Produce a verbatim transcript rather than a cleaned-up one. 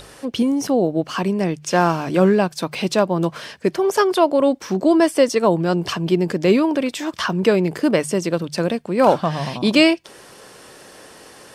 빈소, 뭐 발인 날짜, 연락처, 계좌번호, 그 통상적으로 부고 메시지가 오면 담기는 그 내용들이 쭉 담겨 있는 그 메시지가 도착을 했고요. 이게